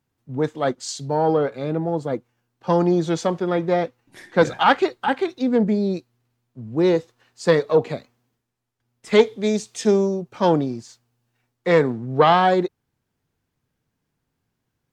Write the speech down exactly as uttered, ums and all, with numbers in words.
with like smaller animals, like ponies or something like that. Because yeah. I could I could even be with, say, okay, take these two ponies and ride